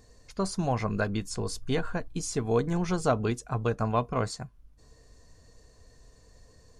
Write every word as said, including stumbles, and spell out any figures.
что сможем добиться успеха и сегодня уже забыть об этом вопросе.